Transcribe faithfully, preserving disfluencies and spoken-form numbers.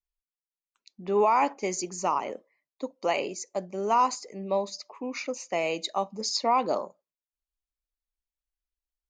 Duarte's exile took place at the last and most crucial stage of the struggle.